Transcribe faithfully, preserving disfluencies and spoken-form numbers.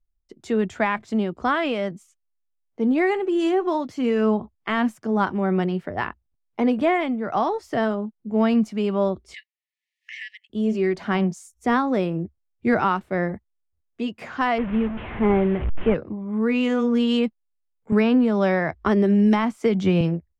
to attract new clients, then you're going to be able to ask a lot more money for that. And again, you're also going to be able to have an easier time selling your offer because you can get really granular on the messaging